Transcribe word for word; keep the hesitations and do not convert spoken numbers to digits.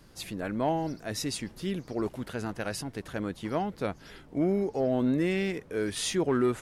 Finalement assez subtile, pour le coup très intéressante et très motivante, où on est euh, sur le